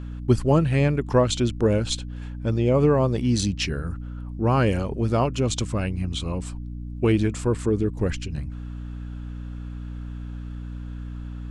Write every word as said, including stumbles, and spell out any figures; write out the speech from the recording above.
With one hand across his breast and the other on the easy chair, Raya, without justifying himself, waited for further questioning.